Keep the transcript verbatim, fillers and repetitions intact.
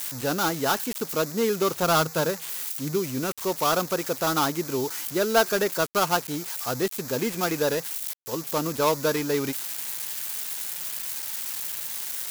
ಜನ ಯಾಕಿಷ್ಟು ಪ್ರಜ್ಞೆ ಇಲ್ದೋರ್ ಥರ ಆಡ್ತಾರೆ? ಇದು ಯುನೆಸ್ಕೋ ಪಾರಂಪರಿಕ ತಾಣ ಆಗಿದ್ರೂ ಎಲ್ಲ ಕಡೆ ಕಸ ಹಾಕಿ ಅದೆಷ್ಟು ಗಲೀಜ್ ಮಾಡಿದ್ದಾರೆ. ಸ್ವಲ್ಪನೂ ಜವಾಬ್ದಾರಿ ಇಲ್ಲ ಇವ್ರಿಗೆ.